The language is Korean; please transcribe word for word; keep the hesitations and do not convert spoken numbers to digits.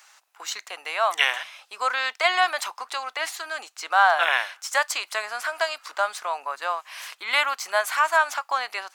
보실 텐데요. 예. 이거를 떼려면 적극적으로 뗄 수는 있지만 예. 지자체 입장에서는 상당히 부담스러운 거죠. 일례로 지난 사 삼 사건에 대해서